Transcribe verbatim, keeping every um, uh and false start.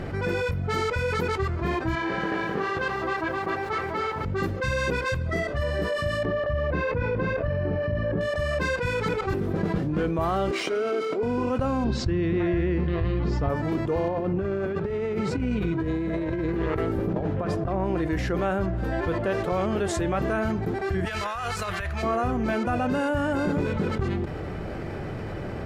Une marche pour danser, ça vous donne des idées. On passe dans les vieux chemins, peut-être un de ces matins, tu viendras avec moi la main dans la main.